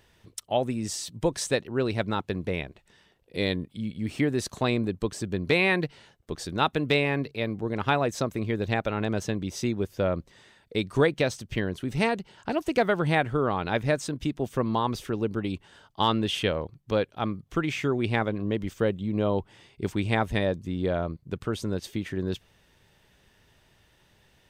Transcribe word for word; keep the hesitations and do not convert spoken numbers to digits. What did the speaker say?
all these books that really have not been banned. And you, you hear this claim that books have been banned, books have not been banned, and we're going to highlight something here that happened on M S N B C with um, a great guest appearance. We've had, I don't think I've ever had her on. I've had some people from Moms for Liberty on the show, but I'm pretty sure we haven't, and maybe Fred, you know, if we have had the um, the person that's featured in this.